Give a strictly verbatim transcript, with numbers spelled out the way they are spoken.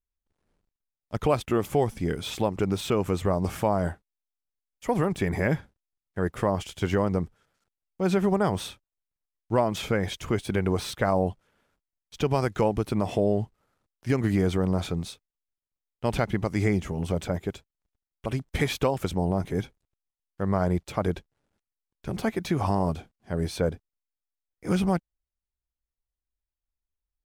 A cluster of fourth years slumped in the sofas round the fire. It's rather empty in here. Harry crossed to join them. Where's everyone else? Ron's face twisted into a scowl. Still by the goblet in the hall. The younger years are in lessons. Not happy about the age rules, I take it. Bloody pissed off is more like it. Hermione tutted. Don't take it too hard, Harry said. It was my